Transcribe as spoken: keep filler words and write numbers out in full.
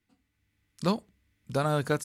לא, דנה ארקץ